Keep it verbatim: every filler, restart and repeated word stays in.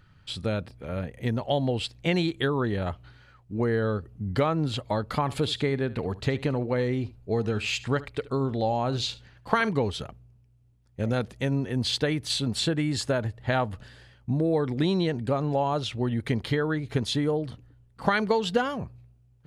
that uh, in almost any area where guns are confiscated or taken away or there's stricter laws, crime goes up. And that in, in states and cities that have more lenient gun laws where you can carry concealed, crime goes down.